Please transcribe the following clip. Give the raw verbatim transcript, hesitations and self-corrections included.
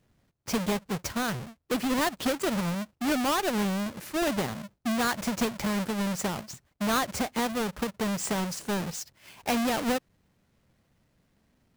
to get the time. If you have kids at home, you're modeling for them not to take time for themselves, not to ever put themselves first. And yet what